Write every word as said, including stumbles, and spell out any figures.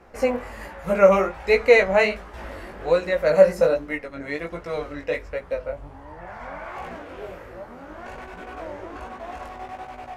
और देख के भाई बोल दिया फेरारी सर अनबीटेबल, मेरे को तो उल्टा एक्सपेक्ट कर रहा है।